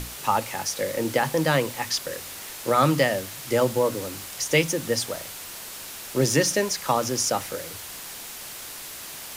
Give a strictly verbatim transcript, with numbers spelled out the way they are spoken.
podcaster and death and dying expert, Ramdev Dale Borglum, states it this way: resistance causes suffering.